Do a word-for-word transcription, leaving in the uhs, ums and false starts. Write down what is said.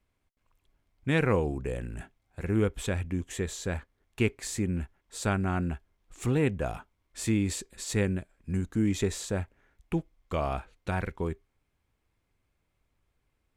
Nerouden ryöpsähdyksessä keksin sanan fleda, siis sen nykyisessä tukkaa tarkoittaa